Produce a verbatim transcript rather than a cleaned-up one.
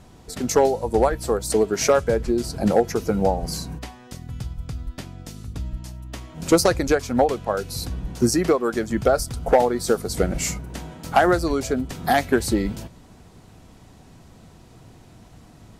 Control of the light source delivers sharp edges and ultra-thin walls. Just like injection molded parts, the Z-Builder gives you best quality surface finish. High resolution, accuracy,